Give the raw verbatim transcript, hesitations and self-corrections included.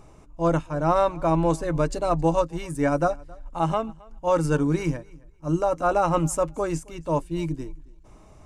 और हराम कामों से बचना बहुत ही ज्यादा अहम और ज़रूरी है। अल्लाह ताला हम सबको इसकी तौफीक दे।